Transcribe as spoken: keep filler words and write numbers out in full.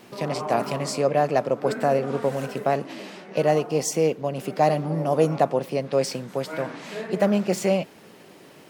Instalaciones y obras, la propuesta del Grupo Municipal era de que se bonificara en un noventa por ciento ese impuesto y también que se